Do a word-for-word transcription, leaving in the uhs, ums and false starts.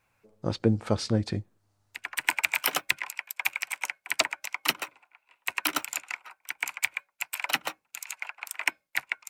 That's been fascinating.